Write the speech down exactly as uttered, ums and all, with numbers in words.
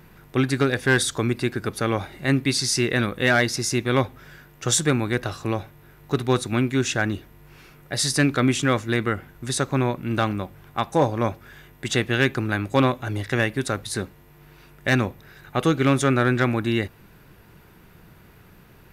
Political Affairs Committee ka kapsalo N P C C eno A I C C pelo chosupe moge takhlo kutbots mongyu shani Assistant Commissioner of Labor Visakono ndangno ako holo pichai pere kamlaim kono ameke vakyu chapisu eno ato gilonso Narendra Modi ye